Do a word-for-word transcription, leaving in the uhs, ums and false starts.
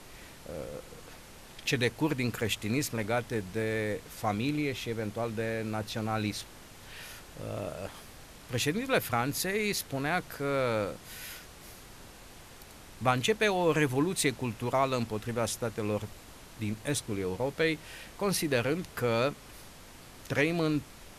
ce decurg din creștinism legate de familie și eventual de naționalism. Președintele Franței spunea că va începe o revoluție culturală împotriva statelor din estul Europei, considerând că trăim în